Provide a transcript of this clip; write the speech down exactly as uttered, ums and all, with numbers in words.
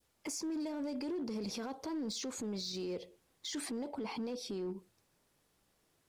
Asmi lliɣ d agrud helkeɣ aṭṭan n ccuf mejjir, cuffen akk leḥnak-iw.